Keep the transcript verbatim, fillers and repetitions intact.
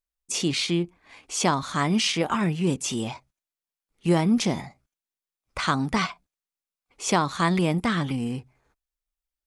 弃师，小寒十二月节。元稹，唐代。小寒连大吕。